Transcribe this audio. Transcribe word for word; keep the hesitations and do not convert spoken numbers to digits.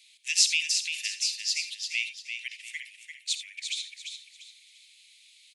This means defense is pretty frequently spiders.